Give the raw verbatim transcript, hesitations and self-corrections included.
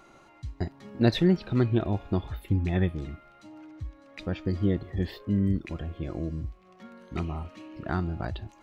Natürlich kann man hier auch noch viel mehr bewegen. Zum Beispiel hier die Hüften oder hier oben nochmal die Arme weiter.